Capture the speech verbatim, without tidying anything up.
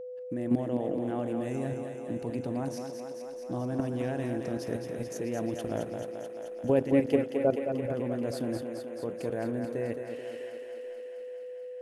me demoro una hora y media, un poquito más, más o menos en llegar, entonces sería mucho, la verdad. Voy a tener que dar mis recomendaciones, porque realmente